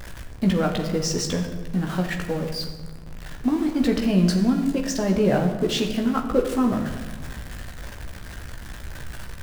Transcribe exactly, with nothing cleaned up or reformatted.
interrupted his sister in a hushed voice. Mamma entertains one fixed idea which she cannot put from her.